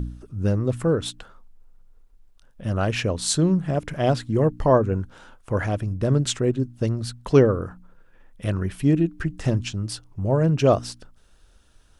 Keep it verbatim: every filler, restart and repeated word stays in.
than the first. And I shall soon have to ask your pardon for having demonstrated things clearer, and refuted pretensions more unjust.